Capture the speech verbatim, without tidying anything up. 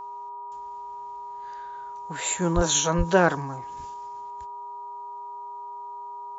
ой у нас жандармы